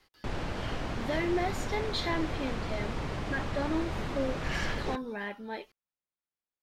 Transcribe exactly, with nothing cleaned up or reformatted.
Though Meston championed him, Macdonald thought Conrad might